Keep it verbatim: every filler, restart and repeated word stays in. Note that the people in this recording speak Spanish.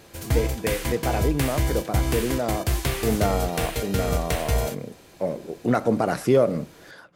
de, de, de paradigma, pero para hacer una, una, una, una comparación